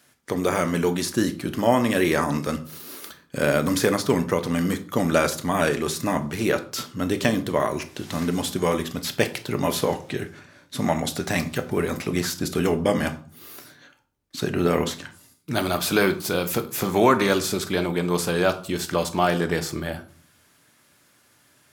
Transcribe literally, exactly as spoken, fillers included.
om det här med logistikutmaningar i e-handeln. De senaste åren pratar man mycket om last mile och snabbhet. Men det kan ju inte vara allt, utan det måste vara liksom ett spektrum av saker som man måste tänka på rent logistiskt och jobba med. Säger du där, Oskar? Nej, men absolut. För, för vår del så skulle jag nog ändå säga att just last mile är det som är